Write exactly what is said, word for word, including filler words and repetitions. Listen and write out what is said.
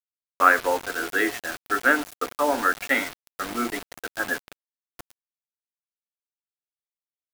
High volcanization prevents the polymer chain from moving independently.